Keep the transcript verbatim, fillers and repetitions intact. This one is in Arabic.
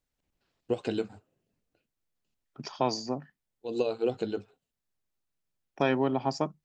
روح كلمها. بتهزر؟ والله روح كلمها. طيب، وايه اللي حصل؟